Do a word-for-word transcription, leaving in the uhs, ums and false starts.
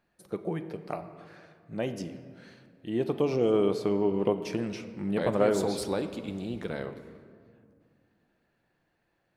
какой-то там, найди. И это тоже своего рода челлендж. Мне Поэтому понравилось. Я в соус-лайки и не играю.